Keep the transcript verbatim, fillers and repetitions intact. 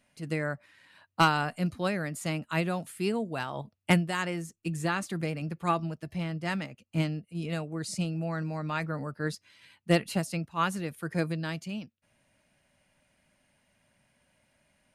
to their uh, employer and saying, I don't feel well. And that is exacerbating the problem with the pandemic. And, you know, we're seeing more and more migrant workers that are testing positive for COVID nineteen.